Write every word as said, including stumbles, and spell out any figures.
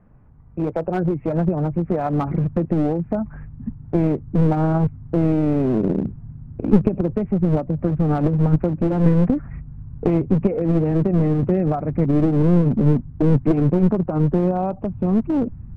y esta transición hacia una sociedad más respetuosa, eh, más eh, y que protege sus datos personales más tranquilamente, eh, y que evidentemente va a requerir un, un, un tiempo importante de adaptación que